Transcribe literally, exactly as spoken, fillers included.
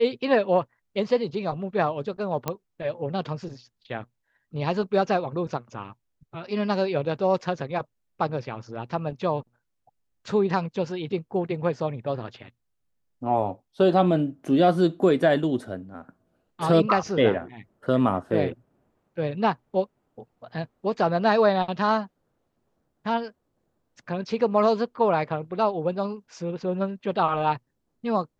因因为我原先已经有目标，我就跟我朋呃我那同事讲，你还是不要在网络上找啊，因为那个有的都车程要半个小时啊，他们就出一趟就是一定固定会收你多少钱。哦，所以他们主要是贵在路程啊，车马费啦，啊、车马费。对，对，那我我呃我找的那一位呢，他他可能骑个摩托车过来，可能不到五分钟十十分钟就到了啊，因为我